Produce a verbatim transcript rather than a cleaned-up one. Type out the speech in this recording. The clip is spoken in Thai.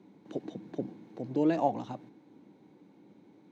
ผมผมผมผมโดนไล่ออกเหรอครับ